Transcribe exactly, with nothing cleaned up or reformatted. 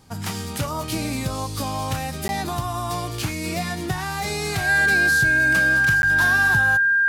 時を越えても消えない